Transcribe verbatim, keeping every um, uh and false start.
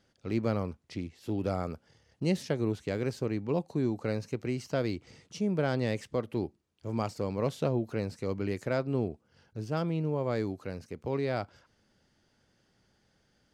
Libanon či Súdán. Dnes však ruskí agresori blokujú ukrajinské prístavy, čím bránia exportu. V masovom rozsahu ukrajinské obilie kradnú, zamínovajú ukrajinské polia